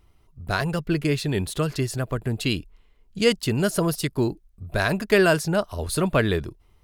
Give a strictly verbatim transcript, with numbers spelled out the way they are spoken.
Bank application install చేసినప్పట్నుంచి ఏ చిన్న సమస్యకు బ్యాంకుకెళ్లాల్సిన అవసరం పడ్లేదు.